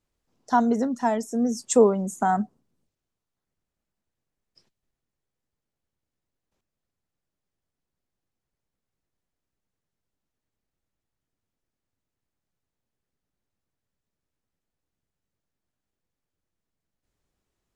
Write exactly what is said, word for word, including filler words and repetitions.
Tam bizim tersimiz çoğu insan.